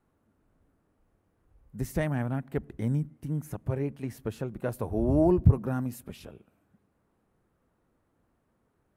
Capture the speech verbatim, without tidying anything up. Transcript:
This time I have not kept anything separately special because the whole program is special.